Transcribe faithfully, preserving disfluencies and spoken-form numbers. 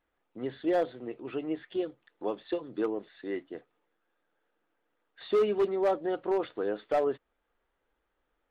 не связанный уже ни с кем во всем белом свете. Все его неладное прошлое осталось